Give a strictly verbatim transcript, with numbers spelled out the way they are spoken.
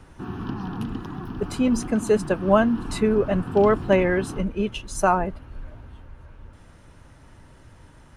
The teams consist of one, two and four players in each side.